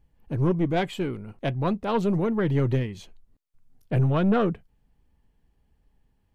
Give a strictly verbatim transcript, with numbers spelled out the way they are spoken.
and we'll be back soon at one thousand one Radio Days. And one note,